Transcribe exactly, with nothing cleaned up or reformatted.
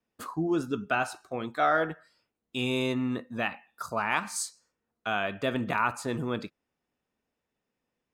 who was the best point guard in that class. Uh, Devin Dotson, who went to